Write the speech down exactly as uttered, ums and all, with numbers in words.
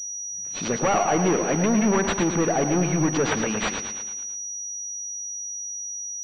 She's like, well, I knew. I knew you weren't stupid. I knew you were just lazy.